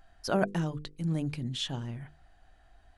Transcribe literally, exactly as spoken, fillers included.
are out in Lincolnshire.